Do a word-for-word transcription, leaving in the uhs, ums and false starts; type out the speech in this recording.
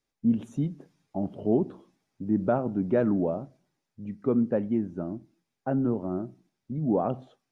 Il cite, entre autres, des bardes gallois du comme Taliesin, Aneurin, Iwart.